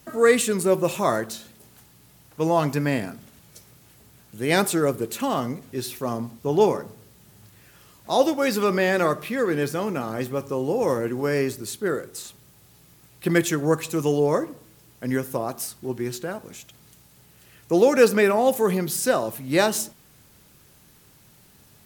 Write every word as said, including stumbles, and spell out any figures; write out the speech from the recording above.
Operations of the heart belong to man. The answer of the tongue is from the Lord. All the ways of a man are pure in his own eyes, but the Lord weighs the spirits. Commit your works to the Lord, and your thoughts will be established. The Lord has made all for himself. Yes,